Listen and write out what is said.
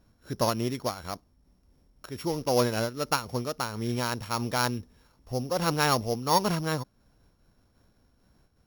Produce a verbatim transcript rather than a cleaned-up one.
คือตอนนี้ดีกว่าครับคือช่วงโตเนี่ยนะแล้วต่างคนก็ต่างมีงานทำกันผมก็ทำงานของผมน้องก็ทำงานของ